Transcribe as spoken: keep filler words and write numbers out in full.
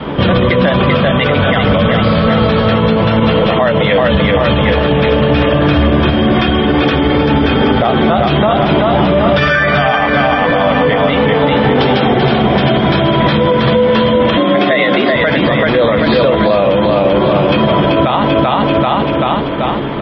Let's get that, get that nigga count going. Hardly, hardly, hardly. Stop, stop, stop, stop, stop. fifty, fifty. Okay, and these credits on Bill are still low, low, low. Stop, stop, stop, stop, stop.